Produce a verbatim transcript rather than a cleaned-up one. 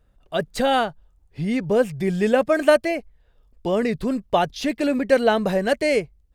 अच्छा! ही बस दिल्लीला पण जाते? पण इथून पाचशे किलोमीटर लांब आहे ना ते.